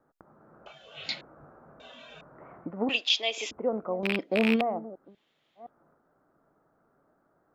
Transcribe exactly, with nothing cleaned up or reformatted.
Двуличная сестренка умная.